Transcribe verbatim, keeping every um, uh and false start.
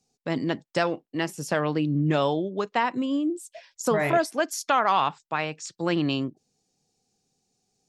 but n- don't necessarily know what that means. So right. first, let's start off by explaining